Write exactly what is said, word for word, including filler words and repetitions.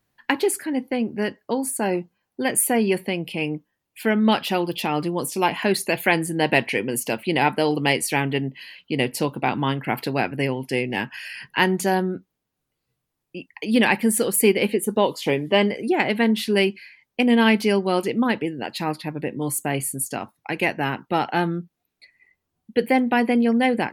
I just kind of think that also, let's say you're thinking for a much older child who wants to like host their friends in their bedroom and stuff, you know, have all the mates around and, you know, talk about Minecraft or whatever they all do now. And, um, you know, I can sort of see that if it's a box room, then yeah, eventually in an ideal world, it might be that that child could have a bit more space and stuff. I get that. But, um, but then by then you'll know that